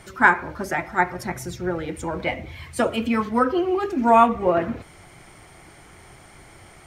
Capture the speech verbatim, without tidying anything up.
crackle because that crackle text is really absorbed in. So if you're working with raw wood,